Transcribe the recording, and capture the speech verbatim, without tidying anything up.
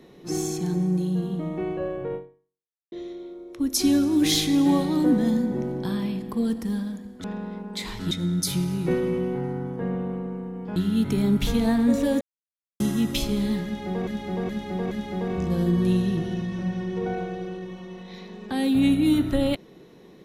想你，不就是我们爱过的差一证据，一点骗了一骗了你，爱与被